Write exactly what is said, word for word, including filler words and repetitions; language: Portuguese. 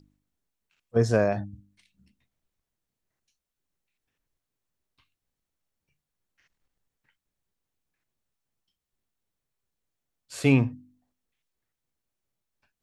Pois é. Sim.